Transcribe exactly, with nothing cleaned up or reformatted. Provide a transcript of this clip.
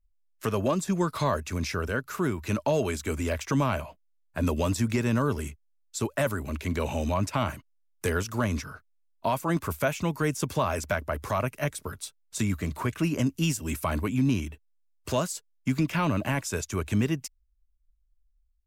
For the ones who work hard to ensure their crew can always go the extra mile, and the ones who get in early so everyone can go home on time, there's Grainger, offering professional-grade supplies backed by product experts so you can quickly and easily find what you need. Plus, you can count on access to a committed team